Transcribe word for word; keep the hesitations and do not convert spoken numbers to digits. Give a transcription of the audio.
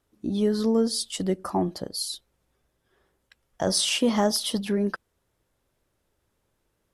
useless to the Countess, as she has to drink